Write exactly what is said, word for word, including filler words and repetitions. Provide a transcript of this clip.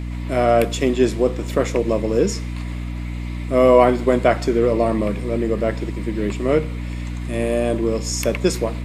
uh, changes what the threshold level is. Oh, I went back to the alarm mode. Let me go back to the configuration mode, and we'll set this one.